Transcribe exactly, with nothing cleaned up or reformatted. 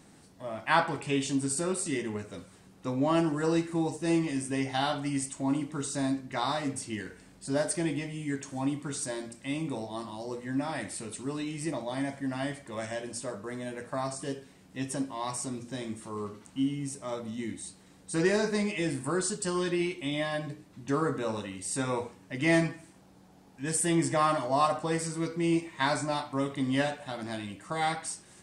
uh, applications associated with them. The one really cool thing is they have these twenty percent guides here. So that's going to give you your twenty percent angle on all of your knives. So it's really easy to line up your knife, go ahead and start bringing it across it. It's an awesome thing for ease of use. So the other thing is versatility and durability. So again, this thing's gone a lot of places with me, has not broken yet, haven't had any cracks.